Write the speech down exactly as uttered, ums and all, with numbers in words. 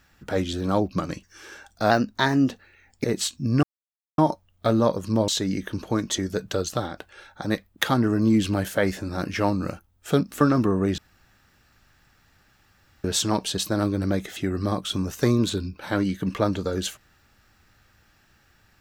pages in old money. Um, and it's not, not a lot of modern you can point to that does that. And it kind of renews my faith in that genre for, for a number of reasons. A synopsis, then I'm going to make a few remarks on the themes and how you can plunder those